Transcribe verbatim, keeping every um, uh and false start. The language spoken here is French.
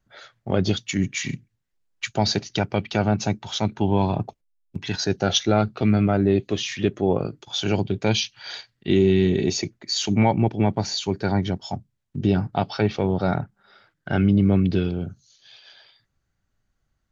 On va dire, tu, tu, tu penses être capable qu'à vingt-cinq pour cent de pouvoir accomplir ces tâches-là, quand même aller postuler pour, euh, pour ce genre de tâches. Et, et c'est sur moi, moi, pour ma part, c'est sur le terrain que j'apprends. Bien. Après, il faut avoir un, un minimum de,